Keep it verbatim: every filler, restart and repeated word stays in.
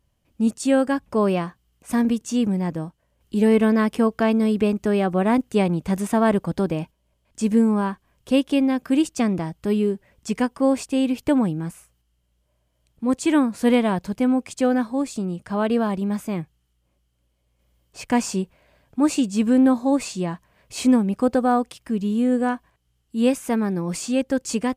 日曜学校や賛美チームなど、いろいろな教会のイベントやボランティアに携わることで、自分は敬虔なクリスチャンだという自覚をしている人もいます。もちろんそれらはとても貴重な奉仕に変わりはありません。しかし、もし自分の奉仕や主の御言葉を聞く理由がイエス様の教えと違っ